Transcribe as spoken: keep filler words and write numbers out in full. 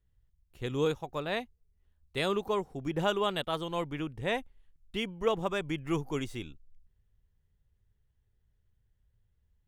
খেলুৱৈসকলে তেওঁলোকৰ সুবিধা লোৱা নেতাজনৰ বিৰুদ্ধে তীব্ৰভাৱে বিদ্ৰোহ কৰিছিল।